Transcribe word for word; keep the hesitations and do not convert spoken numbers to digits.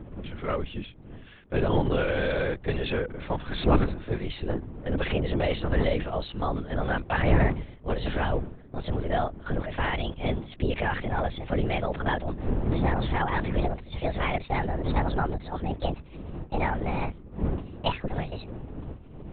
Dat zijn vrouwtjes. Bij de anderen uh, kunnen ze van geslacht verwisselen. En dan beginnen ze meestal hun leven als man. En dan na een paar jaar worden ze vrouw. Want ze moeten wel genoeg ervaring en spierkracht en alles en volume hebben opgebouwd om te staan als vrouw aan te kunnen. Want het is veel zwaarder te staan dan te staan als man. Dat is algemeen bekend. En dan, uh, ja, dan worden ze